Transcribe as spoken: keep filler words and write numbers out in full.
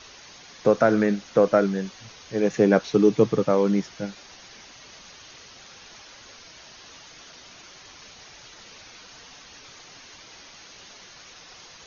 Totalmente, totalmente. Eres el absoluto protagonista.